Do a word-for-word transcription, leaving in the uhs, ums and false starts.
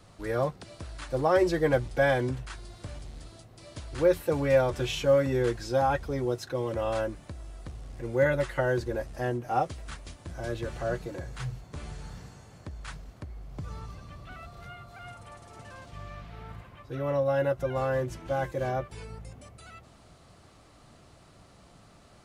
wheel, the lines are going to bend with the wheel to show you exactly what's going on and where the car is going to end up as you're parking it. So you want to line up the lines, back it up.